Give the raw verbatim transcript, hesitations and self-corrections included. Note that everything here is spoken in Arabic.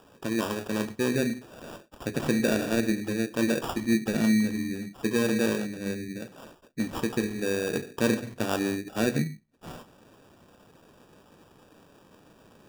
طلع مثلا جوجل فتبدأ هذه تبدأ تزيد الآن التجارة نسبة التربية بتاع الهادم